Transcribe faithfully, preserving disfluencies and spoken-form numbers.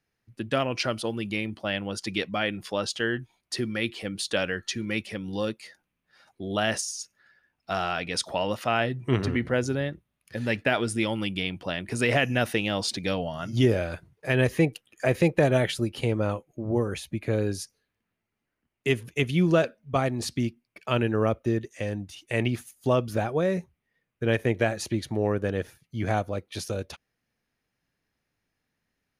the Donald Trump's only game plan was to get Biden flustered, to make him stutter, to make him look less, uh, I guess, qualified mm-hmm. to be president. And like, that was the only game plan because they had nothing else to go on. Yeah. And I think, I think that actually came out worse because if, if you let Biden speak uninterrupted and, and he flubs that way, then I think that speaks more than if you have like just a